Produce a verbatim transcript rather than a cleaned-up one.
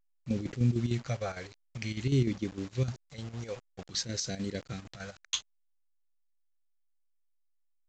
mu bitundu by'e Kabale ng'era eyo gye buva ennyo okusaasaanira Kampala.